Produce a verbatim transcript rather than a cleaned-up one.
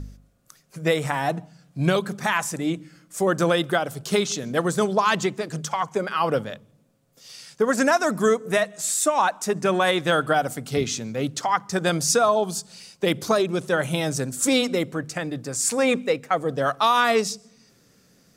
They had no capacity for delayed gratification. There was no logic that could talk them out of it. There was another group that sought to delay their gratification. They talked to themselves. They played with their hands and feet. They pretended to sleep. They covered their eyes.